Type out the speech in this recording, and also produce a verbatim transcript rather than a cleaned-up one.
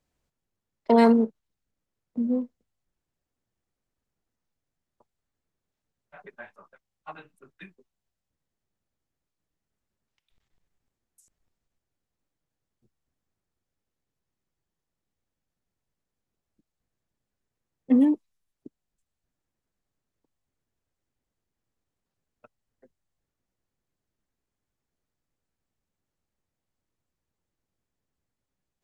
Ähm, mhm. Mhm.